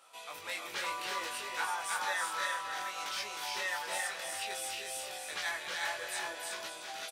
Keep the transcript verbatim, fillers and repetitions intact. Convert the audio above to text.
Of maybe make kids, I stand there, me and trees, damn, kiss, kiss, and act the attitude.